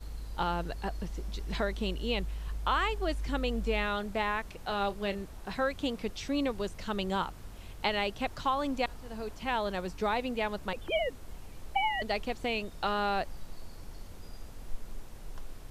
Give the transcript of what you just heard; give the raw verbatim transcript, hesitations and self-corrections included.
um, uh, Hurricane Ian. I was coming down back uh, when Hurricane Katrina was coming up, and I kept calling down to the hotel, and I was driving down with my kids, and I kept saying, uh,